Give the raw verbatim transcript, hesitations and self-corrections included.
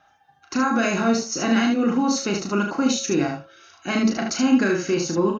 Tabe hosts an annual horse festival, Equestria, and a tango festival